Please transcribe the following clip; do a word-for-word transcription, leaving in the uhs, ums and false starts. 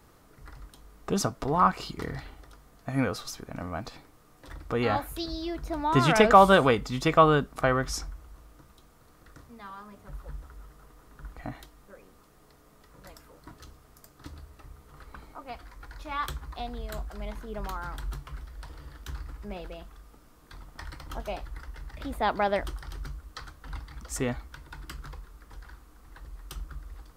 There's a block here. I think that was supposed to be there. Never mind. But yeah. I'll see you tomorrow. Did you take all the... Wait, did you take all the fireworks? No, I only took four. Okay. Three. Like four. Okay. Chat and you. I'm going to see you tomorrow. Maybe. Okay. Peace out, brother. See ya.